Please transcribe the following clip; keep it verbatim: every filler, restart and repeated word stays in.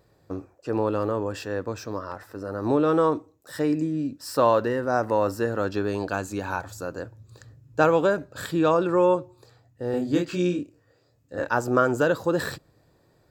که مولانا باشه با شما حرف بزنم. مولانا خیلی ساده و واضح راجع به این قضیه حرف زده. در واقع خیال رو یکی از منظر خود